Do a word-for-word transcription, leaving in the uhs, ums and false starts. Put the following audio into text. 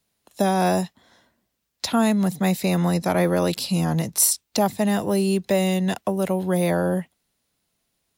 the time with my family that I really can. It's definitely been a little rare.